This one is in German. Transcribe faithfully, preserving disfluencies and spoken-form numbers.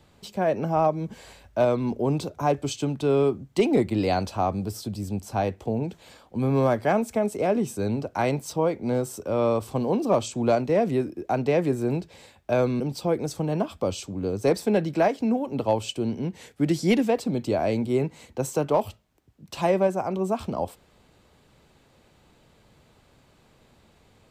haben ähm, und halt bestimmte Dinge gelernt haben bis zu diesem Zeitpunkt. Und wenn wir mal ganz, ganz ehrlich sind, ein Zeugnis äh, von unserer Schule, an der wir, an der wir sind, ähm, im Zeugnis von der Nachbarschule. Selbst wenn da die gleichen Noten drauf stünden, würde ich jede Wette mit dir eingehen, dass da doch teilweise andere Sachen auf.